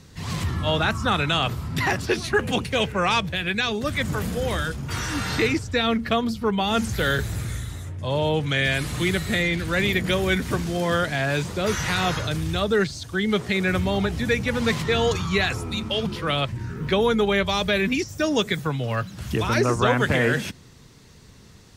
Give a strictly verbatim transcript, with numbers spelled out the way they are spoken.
Oh, that's not enough. That's a triple kill for Abed, and now looking for more. Chase down comes for Monster. Oh man, Queen of Pain ready to go in for more, as does have another Scream of Pain in a moment. Do they give him the kill? Yes, the Ultra going the way of Abed, and he's still looking for more. Give Lies him the is rampage. Over here.